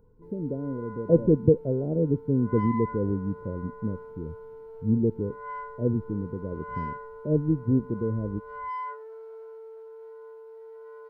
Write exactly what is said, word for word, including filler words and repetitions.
Came down a little bit. Okay, but a lot of the things that we look at what you call next year, you look at everything that they got with Trump. Every group that they have with